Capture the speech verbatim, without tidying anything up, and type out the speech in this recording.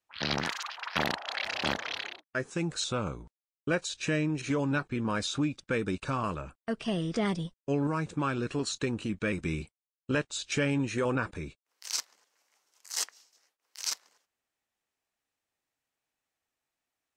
I think so. Let's change your nappy, my sweet baby Carla. Okay, Daddy. Alright, my little stinky baby. Let's change your nappy.